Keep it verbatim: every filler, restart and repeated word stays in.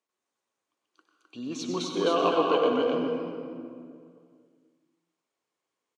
Dies musste er aber beenden.